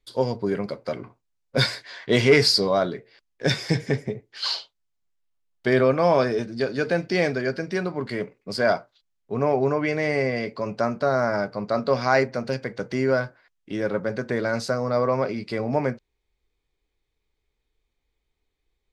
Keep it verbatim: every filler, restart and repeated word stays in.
ojos pudieron captarlo. Es eso, Ale. Pero no, eh, yo, yo te entiendo, yo te entiendo porque, o sea, uno, uno viene con tanta, con tanto hype, tantas expectativas, y de repente te lanzan una broma y que en un momento